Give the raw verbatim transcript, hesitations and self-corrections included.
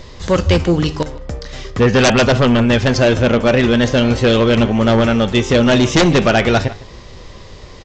transporte público. Desde la plataforma en defensa del ferrocarril ven este anuncio del gobierno como una buena noticia, un aliciente para que la gente